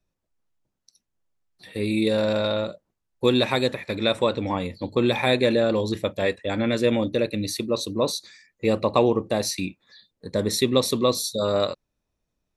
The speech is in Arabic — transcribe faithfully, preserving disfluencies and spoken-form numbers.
هي كل حاجه تحتاج لها في وقت معين، وكل حاجه لها الوظيفه بتاعتها. يعني انا زي ما قلت لك ان السي بلس بلس هي التطور بتاع السي. طب السي بلس بلس